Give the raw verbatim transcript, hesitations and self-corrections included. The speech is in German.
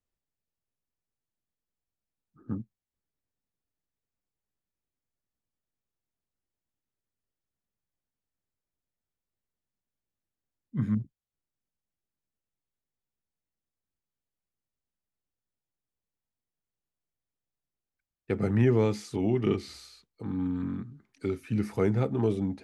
Mhm. Mhm. Ja, bei mir war es so, dass, ähm, also viele Freunde hatten immer so 'n